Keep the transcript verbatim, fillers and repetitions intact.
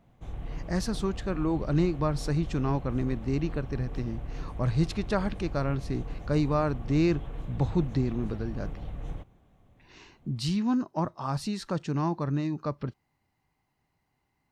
ऐसा सोचकर लोग अनेक बार सही चुनाव करने में देरी करते रहते हैं और हिचकिचाहट के कारण से कई बार देर बहुत देर में बदल जाती है। जीवन और आशीष का चुनाव करने का